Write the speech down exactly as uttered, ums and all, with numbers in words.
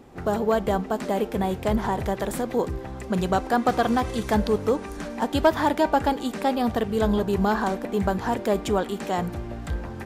bahwa dampak dari kenaikan harga tersebut menyebabkan peternak ikan tutup akibat harga pakan ikan yang terbilang lebih mahal ketimbang harga jual ikan.